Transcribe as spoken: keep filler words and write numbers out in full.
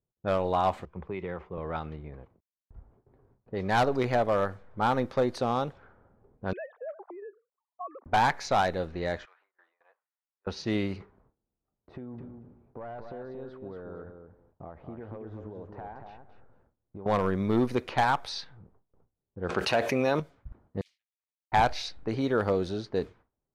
that will allow for complete airflow around the unit. Okay, now that we have our mounting plates on, on the back side of the actual heater unit, you'll see two brass areas where our heater hoses will attach. You'll want to remove the caps that are protecting them and attach the heater hoses that